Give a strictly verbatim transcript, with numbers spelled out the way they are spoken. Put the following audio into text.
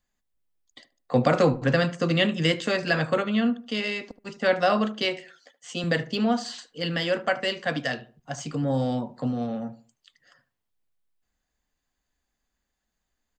Comparto completamente tu opinión y de hecho es la mejor opinión que tú pudiste haber dado porque si invertimos el mayor parte del capital, así como, como